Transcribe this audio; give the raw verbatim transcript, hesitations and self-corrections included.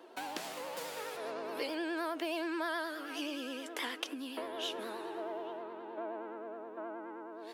Він обіймав її так ніжно.